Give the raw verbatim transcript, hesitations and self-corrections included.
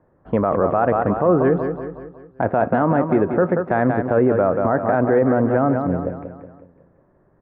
Talking about robotic composers, I thought now might be the perfect time to tell you about Marc-André Mongeon's music.